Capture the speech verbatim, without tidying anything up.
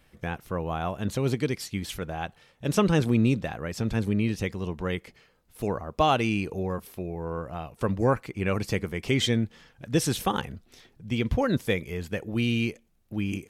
that for a while. And so it was a good excuse for that. And sometimes we need that, right? Sometimes we need to take a little break for our body or for uh, from work, you know, to take a vacation. This is fine. The important thing is that we we